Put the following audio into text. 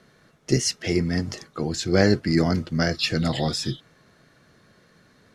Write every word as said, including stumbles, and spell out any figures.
This payment goes well beyond my generosity.